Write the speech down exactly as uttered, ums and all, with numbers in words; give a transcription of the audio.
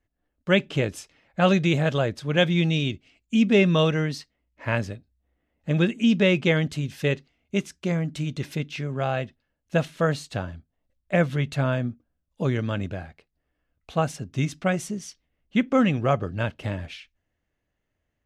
Brake kits, L E D headlights, whatever you need, eBay Motors has it. And with eBay Guaranteed Fit, it's guaranteed to fit your ride the first time, every time, or your money back. Plus, at these prices, you're burning rubber, not cash.